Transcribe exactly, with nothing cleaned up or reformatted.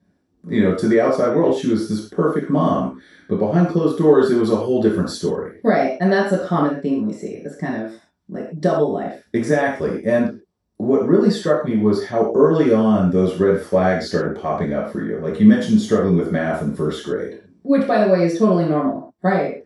you know, to the outside world, she was this perfect mom. But behind closed doors, it was a whole different story. Right. And that's a common theme we see, this kind of like double life. Exactly. And what really struck me was how early on those red flags started popping up for you. Like you mentioned struggling with math in first grade. Which, by the way, is totally normal. Right.